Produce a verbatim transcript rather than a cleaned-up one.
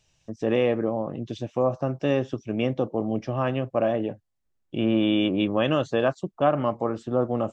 el cerebro. Entonces fue bastante sufrimiento por muchos años para ella. Y, y bueno, ese era su karma, por decirlo de alguna